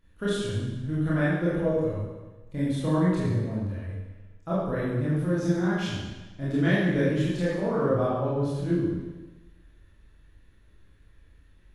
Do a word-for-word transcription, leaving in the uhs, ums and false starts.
Christian, who commanded the quote-boat, came storming to him one day, upbraiding him for his inaction and demanding that he should take order about what was to do.